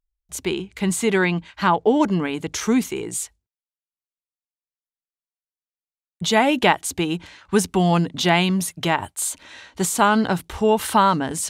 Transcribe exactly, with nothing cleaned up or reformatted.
Gatsby, considering how ordinary the truth is. Jay Gatsby was born James Gatz, the son of poor farmers